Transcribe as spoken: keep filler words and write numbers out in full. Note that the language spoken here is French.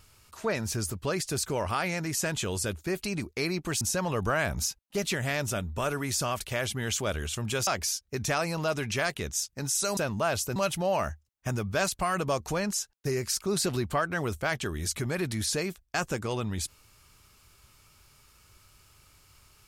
Quince is the place to score high-end essentials at fifty to eighty percent similar brands. Get your hands on buttery soft cashmere sweaters from just bucks, Italian leather jackets, and so and less than much more. And the best part about Quince, they exclusively partner with factories committed to safe, ethical, and responsible.